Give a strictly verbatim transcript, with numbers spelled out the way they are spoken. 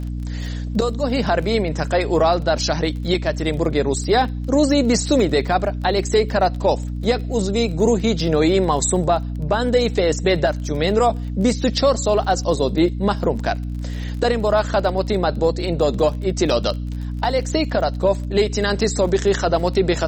دادگاه حربی منطقه اورال در شهر یکاترینبورگ روسیه روزی بیستم دکبر الکسی کراتکوف، یک عضو گروه جنایی موسوم به بند اف اس بی در تیومن را بیست و چهار سال از آزادی محروم کرد. در این باره خدمات مطبوعات این دادگاه اطلاع داد. الکسی کراتکوف لیتنانت سابق خدمات